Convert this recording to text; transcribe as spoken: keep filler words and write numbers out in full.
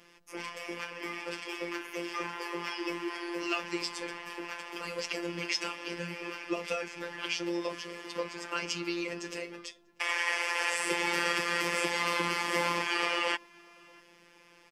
Love these two. Play was getting mixed up, you know. Love Life International, Love Show, sponsors I T V Entertainment.